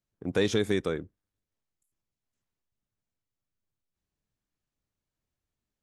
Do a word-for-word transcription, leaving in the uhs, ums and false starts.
انت ايه شايف ايه طيب؟